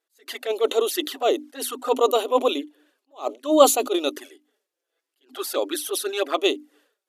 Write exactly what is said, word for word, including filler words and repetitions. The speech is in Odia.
ଶିକ୍ଷିକାଙ୍କଠାରୁ ଶିଖିବା ଏତେ ସୁଖପ୍ରଦ ହେବ ବୋଲି ମୁଁ ଆଦୌ ଆଶା କରିନଥିଲି। କିନ୍ତୁ ସେ ଅବିଶ୍ୱସନୀୟ ଭାବେ